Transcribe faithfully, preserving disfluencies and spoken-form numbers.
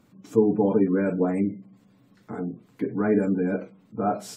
full body red wine and get right into it. That's